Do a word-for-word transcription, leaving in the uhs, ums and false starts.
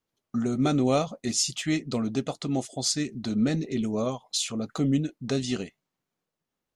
Le manoir est situé dans le département français de Maine-et-Loire, sur la commune d'Aviré.